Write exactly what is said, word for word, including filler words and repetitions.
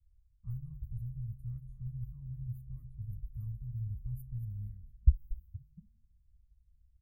Arnold presented a chart showing how many storks we have counted in the past ten years.